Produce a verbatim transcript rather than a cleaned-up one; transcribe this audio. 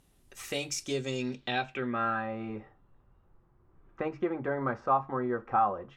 Thanksgiving after my Thanksgiving during my sophomore year of college,